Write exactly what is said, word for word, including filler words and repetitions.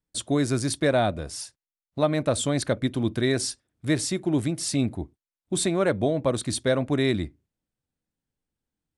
as coisas esperadas. Lamentações capítulo três, versículo vinte e cinco. O Senhor é bom para os que esperam por Ele.